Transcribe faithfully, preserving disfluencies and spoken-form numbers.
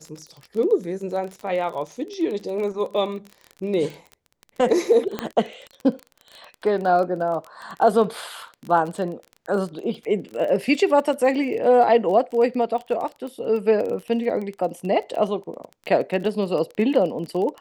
das muss doch schön gewesen sein, zwei Jahre auf Fidschi. Und ich denke mir so, ähm, nee. Genau, genau. Also pff, Wahnsinn. Also ich, in, äh, Fidschi war tatsächlich äh, ein Ort, wo ich mir dachte, ach, das äh, wär- finde ich eigentlich ganz nett. Also ke- kennt das nur so aus Bildern und so.